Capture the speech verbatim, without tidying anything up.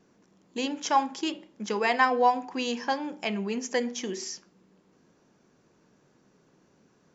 Lim Chong Keat Joanna Wong Quee Heng and Winston Choos